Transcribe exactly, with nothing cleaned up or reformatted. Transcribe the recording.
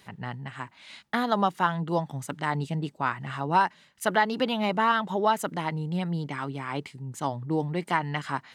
นาดนั้นนะคะอาเรามาฟังดวงของสัปดาห์นี้กันดีกว่านะคะว่าสัปดาห์นี้เป็นยังไงบ้างเพราะว่าสัปดาห์นี้เนี่ยมีดาวย้ายถึงสองดวงด้วยกันนะคะ